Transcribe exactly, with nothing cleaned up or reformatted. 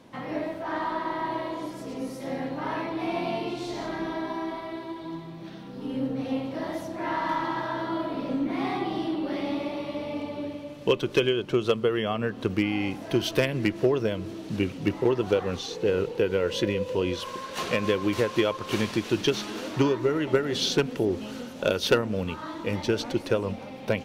Well, to tell you the truth, I'm very honored to be to stand before them, be, before the veterans that, that are city employees, and that we had the opportunity to just do a very, very simple uh, ceremony and just to tell them